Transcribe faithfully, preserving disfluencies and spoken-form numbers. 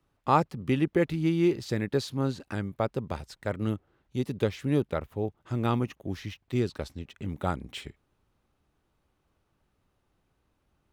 اَتھ بِلہِ پٮ۪ٹھ یِیہِ سینیٹس منٛز اَمہِ پتہٕ بحث کرنہٕ، ییٚتہِ دۄشوٕنی طرفَو ہنگامٕچ کوٗشش تیز گژھنٕچ اِمکان چھِ۔